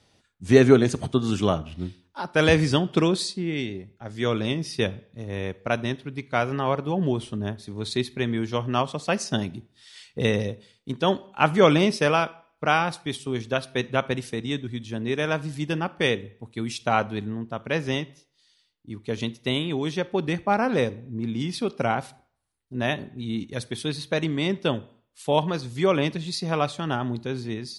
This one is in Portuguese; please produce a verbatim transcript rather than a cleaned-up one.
vê a violência por todos os lados, né? A televisão trouxe a violência é, para dentro de casa na hora do almoço, né? Se você espremer o jornal, só sai sangue. É, então, a violência, ela, para as pessoas das, da periferia do Rio de Janeiro, ela é vivida na pele, porque o Estado ele não está presente e o que a gente tem hoje é poder paralelo, milícia ou tráfico, né? E as pessoas experimentam formas violentas de se relacionar, muitas vezes,